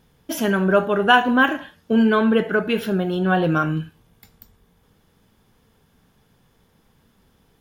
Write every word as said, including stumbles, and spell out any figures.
Se nombró por Dagmar, un nombre propio femenino alemán.